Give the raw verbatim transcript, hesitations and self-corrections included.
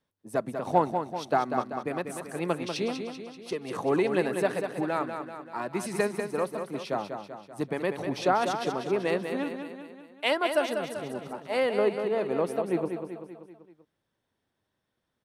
זה הביטחון, שאתה באמת שחקנים מרגישים שהם יכולים לנצח את כולם. ה-די סי Senses זה לא סתם קלישה, זה באמת תחושה שכשמגיעים לאנפילד, אין מצב שנצחים אותך, אין, לא יקרה ולא סתם ליברפול.